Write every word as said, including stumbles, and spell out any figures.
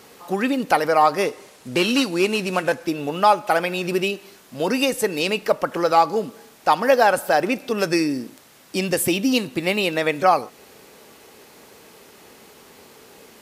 குழுவின் தலைவராக டெல்லி உயர்நீதிமன்றத்தின் முன்னாள் தலைமை நீதிபதி முருகேசன் நியமிக்கப்பட்டுள்ளதாகவும் தமிழக அரசு அறிவித்துள்ளது. இந்த செய்தியின் பின்னணி என்னவென்றால்,